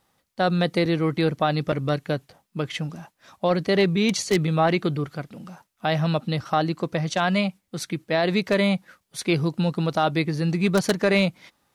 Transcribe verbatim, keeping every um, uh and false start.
تب میں تیری روٹی اور پانی پر برکت بخشوں گا اور تیرے بیچ سے بیماری کو دور کر دوں گا۔ آئے ہم اپنے خالق کو پہچانیں، اس کی پیروی کریں، اس کے حکموں کے مطابق زندگی بسر کریں،